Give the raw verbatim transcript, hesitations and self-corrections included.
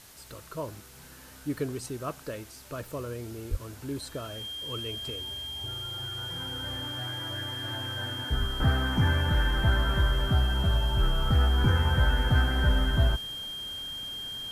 dot com. You can receive updates by following me on Blue Sky or LinkedIn.